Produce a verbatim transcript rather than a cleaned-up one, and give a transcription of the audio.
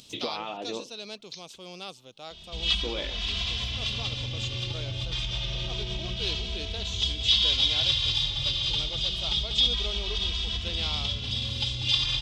I to tak, każdy radio... z elementów ma swoją nazwę, tak? Całość to jest nazywane potocznie zbroja rycerska. Nawet buty, buty też szyte na miarę przez kwalifikownego serca. Walczymy bronią również pochodzenia